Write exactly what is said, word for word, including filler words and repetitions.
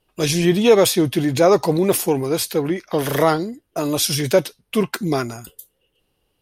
La joieria va ser utilitzada com una forma d'establir el rang en la societat turcmana.